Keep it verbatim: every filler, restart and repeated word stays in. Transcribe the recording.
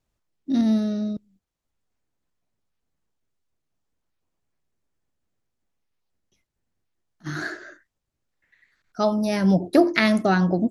Ừm, không nha, một chút an toàn cũng